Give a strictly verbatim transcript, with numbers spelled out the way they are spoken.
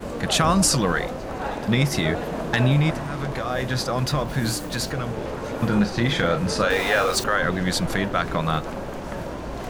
a chancellery beneath you, and you need to have a guy just on top who's just going to walk around in a t-shirt and say, yeah, that's great, I'll give you some feedback on that.